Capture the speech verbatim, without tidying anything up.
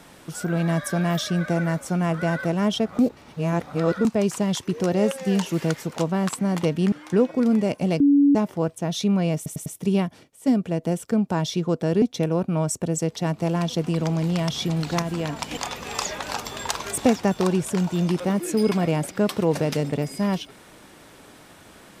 Cursului național și internațional de atelaje cu, iar pe un peisaj pitoresc din județul Covasna devin locul unde eleganța, forța și măiestria se împletesc în pașii hotărâți celor nouăsprezece atelaje din România și Ungaria. Spectatorii sunt invitați să urmărească probe de dresaj,